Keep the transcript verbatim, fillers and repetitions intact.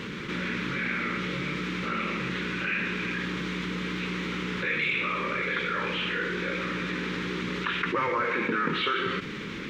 Well, I think they're uncertain.